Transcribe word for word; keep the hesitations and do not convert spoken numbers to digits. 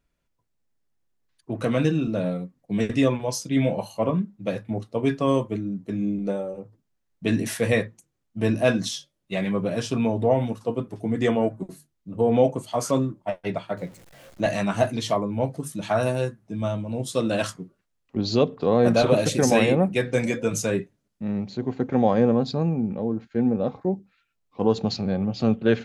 وكمان الكوميديا المصري مؤخرا بقت مرتبطة بال... بال... بالإفيهات، بالقلش. يعني ما بقاش الموضوع مرتبط بكوميديا موقف، اللي هو موقف حصل هيضحكك. لا، أنا هقلش على الموقف لحد ما ما نوصل لآخره. بالظبط، اه فده يمسكوا بقى شيء فكرة سيء معينة. جدا جدا سيء. مم، يمسكوا فكرة معينة مثلا من أول الفيلم لآخره. خلاص مثلا، يعني مثلا تلاقي